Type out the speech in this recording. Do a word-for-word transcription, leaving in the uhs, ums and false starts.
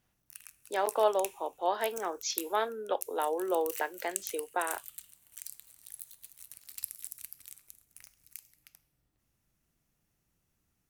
有個老婆婆喺牛池灣綠柳路等緊小巴